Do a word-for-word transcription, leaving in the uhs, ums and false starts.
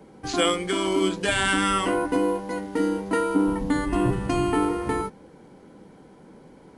Sun goes down.